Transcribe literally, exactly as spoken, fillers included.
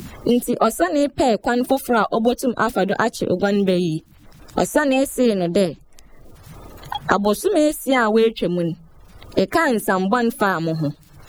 Nti osane pe kwan foforo a obotum afado ache oguan bayi. Osane se no de. Abosume esi a wetwemu. E kan sambon fa mo ho.